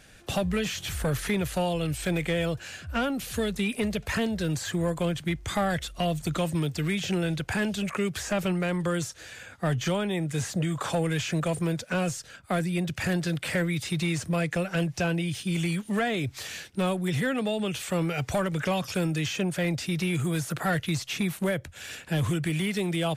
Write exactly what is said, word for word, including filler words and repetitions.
published for Fianna Fáil and Fine Gael and for the independents who are going to be part of the government. The Regional Independent Group, seven members, are joining this new coalition government, as are the independent Kerry T Ds Michael and Danny Healy-Rae. Now, we'll hear in a moment from uh, Paula McLaughlin, the Sinn Féin T D, who is the party's chief whip, uh, who will be leading the opposition